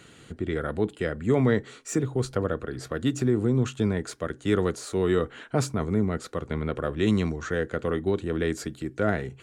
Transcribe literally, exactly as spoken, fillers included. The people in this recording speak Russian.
переработки объемы, сельхозтоваропроизводители вынуждены экспортировать сою. Основным экспортным направлением уже который год является Китай.